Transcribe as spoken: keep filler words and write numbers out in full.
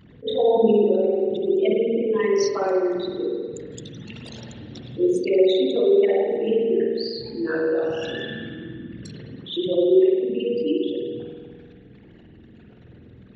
told me that I could do anything I aspired to do. Instead, she told me I could be a nurse, not a doctor. She told me I could be a teacher.